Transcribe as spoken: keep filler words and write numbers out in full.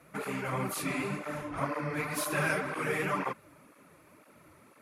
I'ma make it stack, put it on my